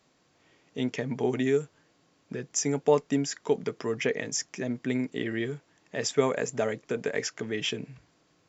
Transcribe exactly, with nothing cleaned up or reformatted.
in Cambodia the Singapore team scoped the project and sampling area as well as directed the excavation